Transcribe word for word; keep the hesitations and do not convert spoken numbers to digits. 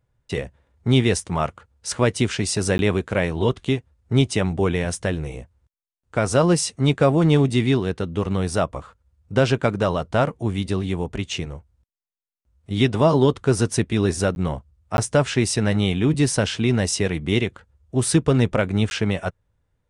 невест Марк, схватившийся за левый край лодки, ни тем более остальные. Казалось, никого не удивил этот дурной запах, даже когда Лотар увидел его причину. Едва лодка зацепилась за дно, оставшиеся на ней люди сошли на серый берег, усыпанный прогнившими от